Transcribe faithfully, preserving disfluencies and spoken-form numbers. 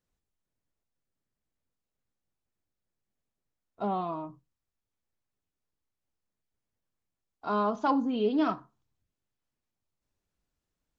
Ờ, ờ, sâu gì ấy nhở?